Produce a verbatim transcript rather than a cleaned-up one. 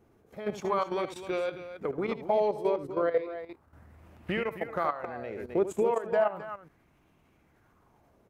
Pinch weld looks good. The weed poles look great. Beautiful car underneath. Let's lower it down.